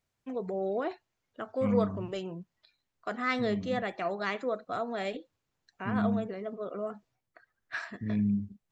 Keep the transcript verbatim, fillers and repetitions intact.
của bố ấy, là Ừ. cô ruột của mình. Còn hai Ừ. người kia là cháu gái ruột của ông ấy, đó là ông ấy lấy làm vợ luôn. Ừ.